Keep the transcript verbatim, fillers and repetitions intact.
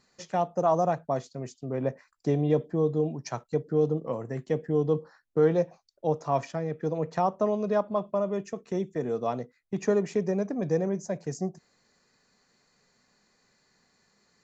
kağıtları alarak başlamıştım. Böyle gemi yapıyordum, uçak yapıyordum, ördek yapıyordum. Böyle o tavşan yapıyordum. O kağıttan onları yapmak bana böyle çok keyif veriyordu. Hani hiç öyle bir şey denedin mi? Denemediysen kesinlikle